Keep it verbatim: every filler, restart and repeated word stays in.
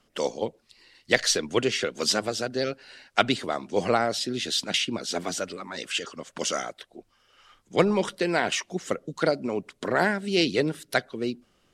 toho, jak jsem odešel od zavazadel, abych vám ohlásil, že s našima zavazadlama je všechno v pořádku. On mohl ten náš kufr ukradnout právě jen v takovej